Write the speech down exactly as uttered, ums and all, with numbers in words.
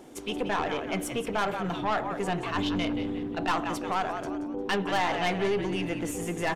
speak about it and speak about it from the heart because I'm passionate about this product. I'm glad, and I really believe that this is exactly